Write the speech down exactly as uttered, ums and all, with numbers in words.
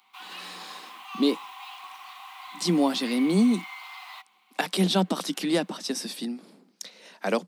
Mais, dis-moi, Jérémy, à quel genre particulier appartient ce film ? Alors,